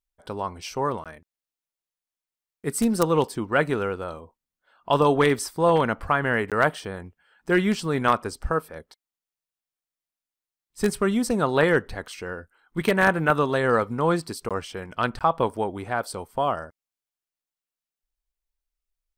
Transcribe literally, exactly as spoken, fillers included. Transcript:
along a shoreline. It seems a little too regular, though. Although waves flow in a primary direction, they're usually not this perfect. Since we're using a layered texture, we can add another layer of noise distortion on top of what we have so far.